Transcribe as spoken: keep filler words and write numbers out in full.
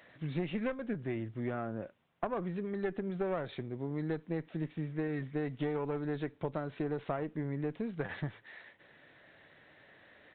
Zehirleme de değil bu yani. Ama bizim milletimizde var şimdi. Bu millet Netflix izleye izleye gay olabilecek potansiyele sahip bir milletiz de.